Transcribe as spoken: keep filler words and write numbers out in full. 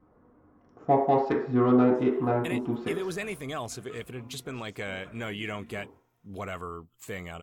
four four six zero nine eight nine two two six. If it was anything else, if it, if it had just been like a, no, you don't get whatever thing out of